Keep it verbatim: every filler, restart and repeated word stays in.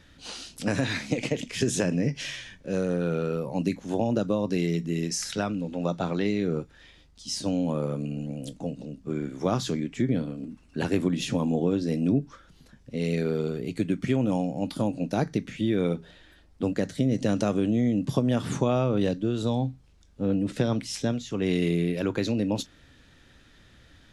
il y a quelques années, euh, en découvrant d'abord des, des slams dont on va parler, euh, qui sont euh, qu'on, qu'on peut voir sur YouTube, euh, La Révolution amoureuse et Nous, et, euh, et que depuis on est en, entré en contact. Et puis euh, donc Catherine était intervenue une première fois euh, il y a deux ans, euh, nous faire un petit slam sur les, à l'occasion des menstruations.